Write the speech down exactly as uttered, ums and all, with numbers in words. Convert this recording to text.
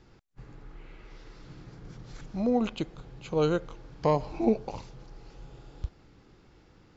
мультик человек паук